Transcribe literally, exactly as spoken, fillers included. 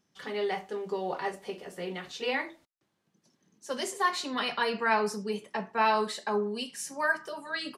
kind of let them go as thick as they naturally are. So this is actually my eyebrows with about a week's worth of re